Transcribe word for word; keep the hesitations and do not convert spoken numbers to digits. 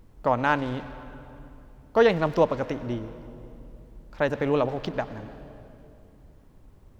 ก่อนหน้านี้ก็ยังทำตัวปกติดีใครจะไปรู้หรอว่าเขาคิดแบบนั้น